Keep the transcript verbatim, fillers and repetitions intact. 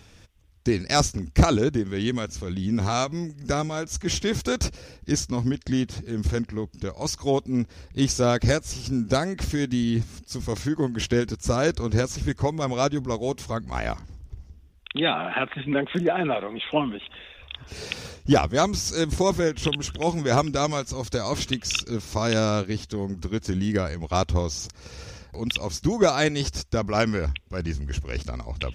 den ersten Kalle, den wir jemals verliehen haben, damals gestiftet, ist noch Mitglied im Fanclub der Ostkroten. Ich sage herzlichen Dank für die zur Verfügung gestellte Zeit und herzlich willkommen beim Radio Blau-Rot, Frank Meyer. Ja, herzlichen Dank für die Einladung, ich freue mich. Ja, wir haben es im Vorfeld schon besprochen, wir haben damals auf der Aufstiegsfeier Richtung dritte Liga im Rathaus uns aufs Du geeinigt, da bleiben wir bei diesem Gespräch dann auch dabei.